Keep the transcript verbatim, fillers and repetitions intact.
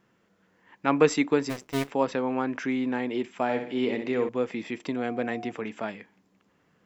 number sequence is T four seven one three nine eight five A and date of birth is fifteen November nineteen forty five